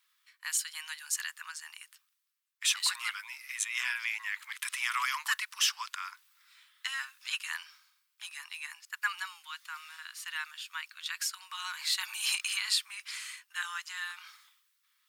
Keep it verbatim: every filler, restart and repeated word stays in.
Ez, hogy én nagyon szeretem a zenét. És, és akkor nyilván ez jelvények, meg tehát ilyen rajongó típus voltál? E, igen, igen, igen. Tehát nem, nem voltam szerelmes Michael Jacksonba, semmi ilyesmi, de hogy